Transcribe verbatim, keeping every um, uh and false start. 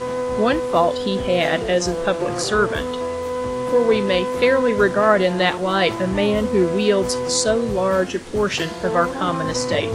One fault he had as a public servant, for we may fairly regard in that light a man who wields so large a portion of our common estate.